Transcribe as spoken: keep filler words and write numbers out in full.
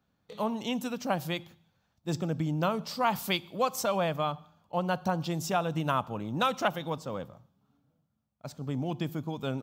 on into the traffic, there's going to be no traffic whatsoever on that tangenziale di Napoli. No traffic whatsoever. That's going to be more difficult than